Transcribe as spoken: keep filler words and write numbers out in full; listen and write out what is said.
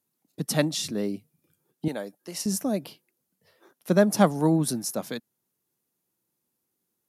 potentially, you know, this is like, for them to have rules and stuff, it